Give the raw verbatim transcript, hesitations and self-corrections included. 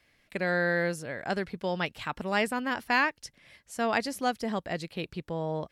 marketers or other people might capitalize on that fact. So I just love to help educate people